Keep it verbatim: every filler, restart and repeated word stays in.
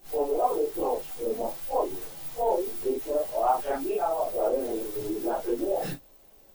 podrá eso, pero hoy, hoy, de hecho, ha cambiado a través de la pelea.